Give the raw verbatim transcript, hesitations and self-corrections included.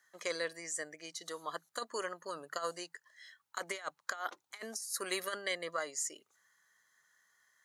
Keller दी जिंदगी च जो महत्वपूर्ण भूमिका उहदी अध्यापका एन सुलीवन ने निभाई सी।